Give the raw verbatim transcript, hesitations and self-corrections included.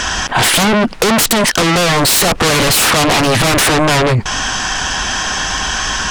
A few instants alone separate us from an eventful moment.